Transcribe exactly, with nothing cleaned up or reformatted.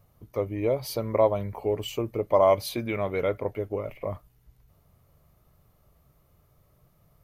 Tuttavia, sembrava in corso il prepararsi di una vera e propria guerra.